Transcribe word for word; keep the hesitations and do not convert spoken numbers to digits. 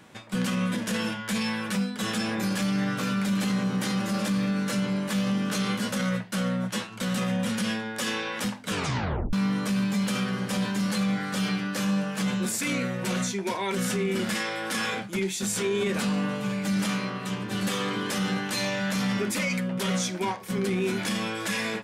See what you want to see, you should see it all. But take what you want from me,